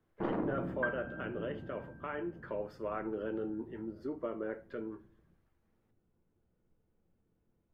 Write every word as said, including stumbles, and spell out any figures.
Kinder fordert ein Recht auf Einkaufswagenrennen in Supermärkten.